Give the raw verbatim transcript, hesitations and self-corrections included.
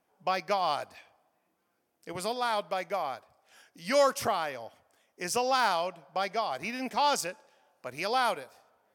by God. It was allowed by God. Your trial is allowed by God. He didn't cause it, but he allowed it.